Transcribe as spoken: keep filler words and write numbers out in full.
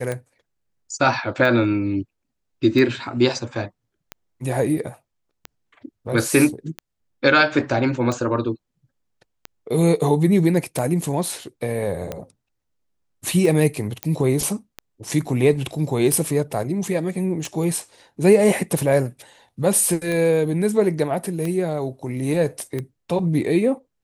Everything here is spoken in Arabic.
كلام. صح فعلا. كتير بيحصل فعلا. دي حقيقة. بس بس انت ايه رايك في التعليم في مصر برضو؟ آه، هو بيني وبينك التعليم في مصر آه، في اماكن بتكون كويسه، وفي كليات بتكون كويسه فيها التعليم، وفي اماكن مش كويسه زي اي حته في العالم. بس آه، بالنسبه للجامعات اللي هي والكليات التطبيقيه،